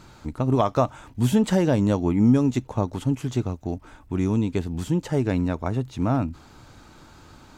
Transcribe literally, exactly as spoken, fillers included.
그리고 아까 무슨 차이가 있냐고 임명직하고 선출직하고 우리 의원님께서 무슨 차이가 있냐고 하셨지만